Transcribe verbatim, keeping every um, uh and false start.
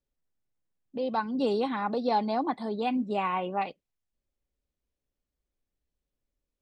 Đi bằng gì á hả? Bây giờ nếu mà thời gian dài vậy